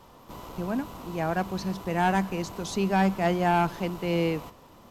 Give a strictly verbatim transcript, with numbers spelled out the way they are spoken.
que bueno, y ahora pues a esperar a que esto siga y que haya gente